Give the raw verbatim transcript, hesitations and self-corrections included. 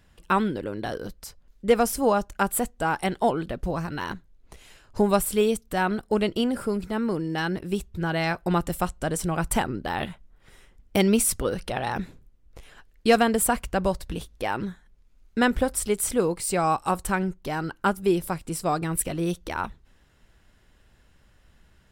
annorlunda ut. Det var svårt att sätta en ålder på henne. Hon var sliten och den insjunkna munnen vittnade om att det fattades några tänder. En missbrukare. Jag vände sakta bort blicken. Men plötsligt slogs jag av tanken att vi faktiskt var ganska lika.